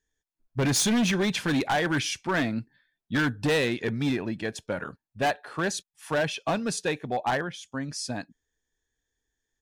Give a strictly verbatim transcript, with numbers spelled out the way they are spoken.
But as soon as you reach for the Irish Spring, your day immediately gets better. That crisp, fresh, unmistakable Irish Spring scent